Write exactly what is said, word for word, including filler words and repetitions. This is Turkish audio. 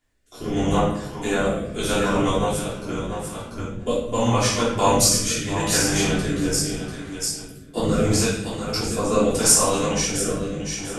Kurumundan veya özel kurumlardan farklı, ba bambaşka bağımsız bir şekilde kendini yönetebilmesi, onların bize onlara çok fazla avantaj sağladığını düşünüyorum.